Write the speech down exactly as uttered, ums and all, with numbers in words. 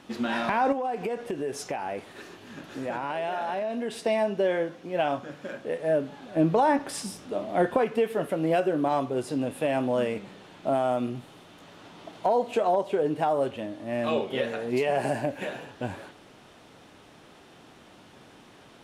How do I get to this guy? Yeah, I, I understand they're, you know, uh, and blacks are quite different from the other Mambas in the family. Um, ultra, ultra intelligent. And, oh, yeah. Uh, yeah.